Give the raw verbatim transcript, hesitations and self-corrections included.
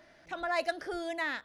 ทำอะไรกลางคืนอ่ะ